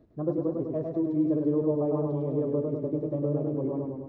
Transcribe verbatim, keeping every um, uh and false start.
Number sequence is S two three seven zero four five one G and date of birth is thirteenth September nineteen forty-one.